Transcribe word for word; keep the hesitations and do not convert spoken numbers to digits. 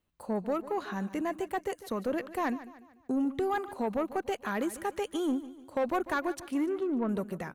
ᱠᱷᱚᱵᱚᱨ ᱠᱚ ᱦᱟᱱᱛᱮ ᱱᱟᱛᱮ ᱠᱟᱛᱮ ᱥᱚᱫᱚᱨᱮᱫ ᱠᱟᱱ ᱩᱢᱴᱟᱹᱣᱟᱱ ᱠᱷᱚᱵᱚᱨ ᱠᱚᱛᱮ ᱟᱹᱲᱤᱥ ᱠᱟᱛᱮ ᱤᱧ ᱠᱷᱚᱵᱚᱨ ᱠᱟᱜᱚᱡᱽ ᱠᱤᱨᱤᱧ ᱜᱤᱧ ᱵᱚᱱᱫᱚ ᱠᱮᱫᱟ ᱾